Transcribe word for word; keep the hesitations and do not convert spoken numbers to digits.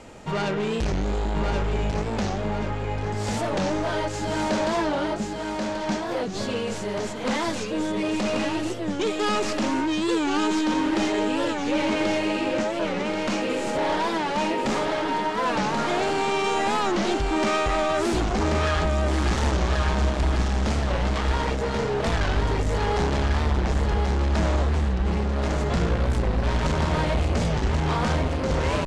Worry, worry, so much love that Jesus has for me. He has for me. He gave His life on the cross. I don't understand.